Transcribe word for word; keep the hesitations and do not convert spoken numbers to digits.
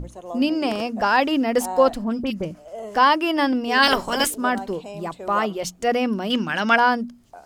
ನಿನ್ನೆ ಗಾಡಿ ನಡಸ್ಕೋತ್ ಹೊಂಟಿದ್ದೆ, ಕಾಗಿ ನನ್ ಮ್ಯಾಲ್ ಹೊಲಸ್ ಮಾಡ್ತು. ಯಪ್ಪಾ ಎಷ್ಟರೇ ಮೈ ಮಳಮಳ ಅಂತ್.